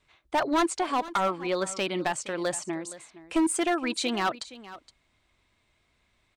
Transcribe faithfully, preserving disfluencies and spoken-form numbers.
that wants to help our real estate investor listeners consider reaching out